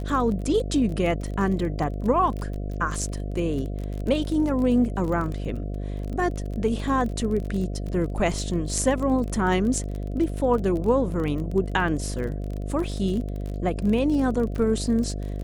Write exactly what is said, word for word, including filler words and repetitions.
"How did you get under that rock?" asked they, making a ring around him. But they had to repeat their question several times before the wolverine would answer, for he, like many other persons,